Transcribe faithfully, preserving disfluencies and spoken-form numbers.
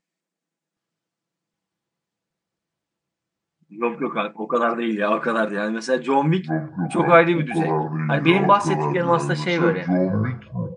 Yok yok o kadar değil ya o kadar değil. Yani mesela John Wick çok ayrı bir düzey. Hani benim bahsettiklerim aslında şey böyle.